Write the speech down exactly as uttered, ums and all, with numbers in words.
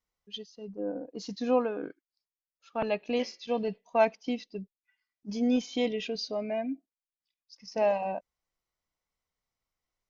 J'essaie de et c'est toujours le je crois la clé, c'est toujours d'être proactif, de d'initier les choses soi-même parce que ça